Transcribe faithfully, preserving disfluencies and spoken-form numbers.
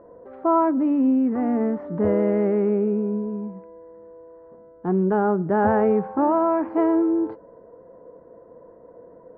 for me this day, and I'll die for him